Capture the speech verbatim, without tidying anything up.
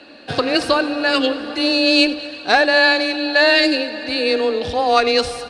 مخلصا له الدين ألا لله الدين الخالص